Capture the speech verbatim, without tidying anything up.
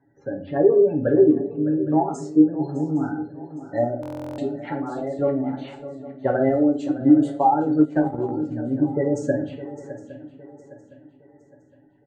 Aí eu lembrei que nós temos uma é, chamada Edgelnet, que ela é um antivírus para os roteadores, é muito interessante.